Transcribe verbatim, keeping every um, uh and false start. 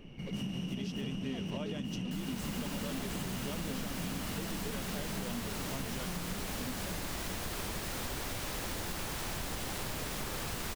Girişlerinde halen ciddi kısıtlamalar ve sorunlar yaşandığını dile getiren Erdoğan ancak